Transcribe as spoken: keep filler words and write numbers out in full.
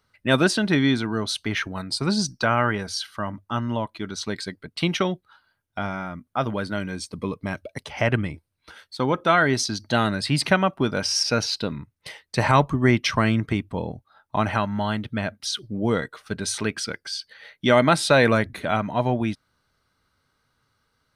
Now, this interview is a real special one. So, this is Darius from Unlock Your Dyslexic Potential, um, otherwise known as the Bullet Map Academy. So, what Darius has done is he's come up with a system to help retrain people on how mind maps work for dyslexics. Yeah, I must say, like, um, I've always